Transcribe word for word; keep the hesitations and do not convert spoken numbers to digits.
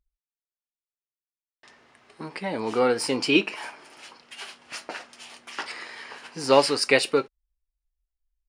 Okay, we'll go to the Cintiq. This is also a sketchbook